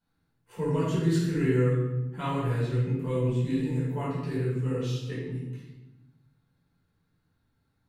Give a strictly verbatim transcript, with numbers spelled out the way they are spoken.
For much of his career, Howard has written poems using a quantitative verse technique.